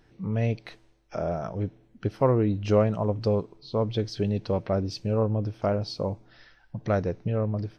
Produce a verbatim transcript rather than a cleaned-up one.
make uh, we before we join all of those objects, we need to apply this mirror modifier. So apply that mirror modifier.